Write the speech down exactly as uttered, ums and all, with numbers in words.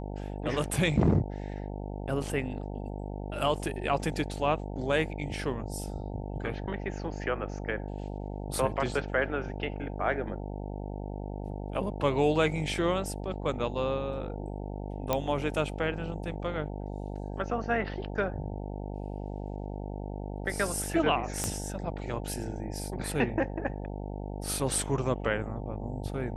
Ela tem. Ela tem. Ela tem, ela tem titulado Leg Insurance. Okay? Mas como é que isso funciona sequer? Só a parte das pernas e quem é que lhe paga, mano? Ela pagou o Leg Insurance para quando ela dá um mau jeito às pernas, não tem que pagar. Mas ela já é rica. Como é que ela precisa sei lá, disso? Sei lá porque ela precisa disso. Não sei. Só seguro da perna, pá, não sei.